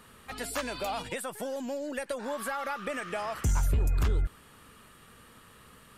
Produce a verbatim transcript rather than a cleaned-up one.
At the synagogue, it's a full moon, let the wolves out, I've been a dog. I feel good.